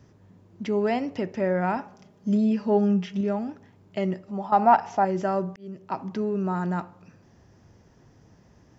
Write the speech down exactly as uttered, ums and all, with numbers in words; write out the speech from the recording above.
Joan Pereira Lee Hoon Leong and Muhamad Faisal Bin Abdul Manap